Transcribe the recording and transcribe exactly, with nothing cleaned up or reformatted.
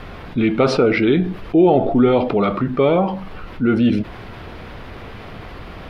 Les passagers, hauts en couleur pour la plupart, le vivent